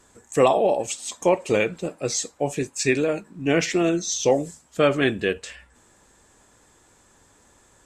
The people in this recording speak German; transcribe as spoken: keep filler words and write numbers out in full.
"Flower of Scotland" als offizieller National Song verwendet.